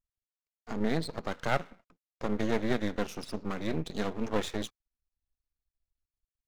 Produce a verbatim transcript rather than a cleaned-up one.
A més, a Dakar també hi havia diversos submarins i alguns vaixells.